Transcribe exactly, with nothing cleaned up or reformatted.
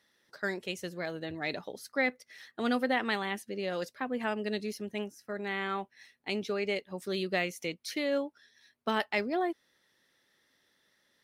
current cases rather than write a whole script. I went over that in my last video. It's probably how I'm going to do some things for now. I enjoyed it. Hopefully you guys did too. But I realized